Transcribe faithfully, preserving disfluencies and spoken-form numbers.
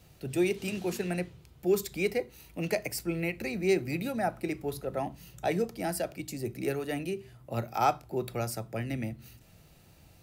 तो जो ये तीन क्वेश्चन मैंने पोस्ट किए थे उनका एक्सप्लेनेटरी वे वीडियो मैं आपके लिए पोस्ट कर रहा हूँ। आई होप कि यहाँ से आपकी चीज़ें क्लियर हो जाएंगी और आपको थोड़ा सा पढ़ने में